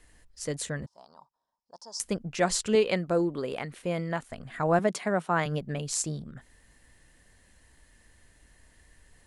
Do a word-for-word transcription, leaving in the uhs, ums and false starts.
said Sir Nathaniel. "Let us think justly and boldly, and fear nothing, however terrifying it may seem."